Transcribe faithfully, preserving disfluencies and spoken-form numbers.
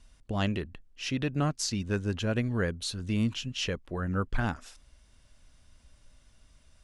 Blinded, she did not see that the jutting ribs of the ancient ship were in her path.